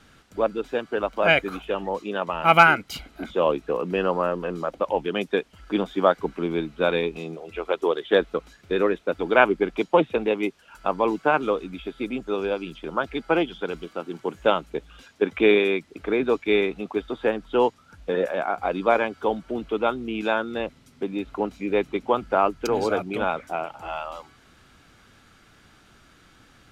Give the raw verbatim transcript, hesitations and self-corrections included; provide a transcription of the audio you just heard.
guardo sempre la parte, ecco, diciamo in avanti, avanti. Di solito, meno, ma, ma, ovviamente qui non si va a polverizzare in un giocatore, certo l'errore è stato grave, perché poi se andavi a valutarlo e dice sì, l'Inter doveva vincere, ma anche il pareggio sarebbe stato importante, perché credo che in questo senso eh, arrivare anche a un punto dal Milan per gli scontri diretti e quant'altro, esatto. Ora il Milan ha, ha